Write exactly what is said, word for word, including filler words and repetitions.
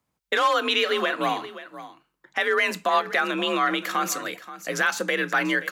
It all immediately went wrong. Heavy rains bogged down the Ming army constantly, exacerbated by near